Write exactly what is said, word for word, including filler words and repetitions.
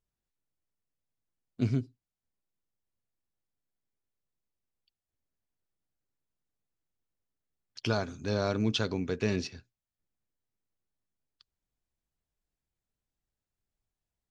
Ujú. Claro, debe haber mucha competencia.